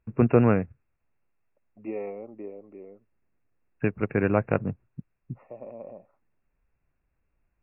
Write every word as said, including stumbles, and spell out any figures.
Punto nueve. Bien, bien, bien. Se prefiere la carne.